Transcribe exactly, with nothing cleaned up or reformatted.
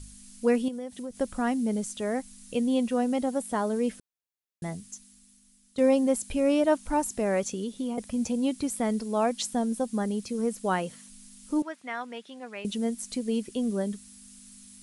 where he lived with the Prime Minister in the enjoyment of a salary from the government. During this period of prosperity, he had continued to send large sums of money to his wife, who was now making arrangements to leave England.